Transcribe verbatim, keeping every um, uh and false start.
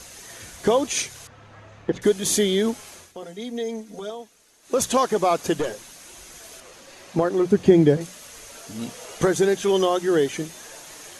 Coach, it's good to see you on an evening. Well, let's talk about today. Martin Luther King Day, mm-hmm. presidential inauguration.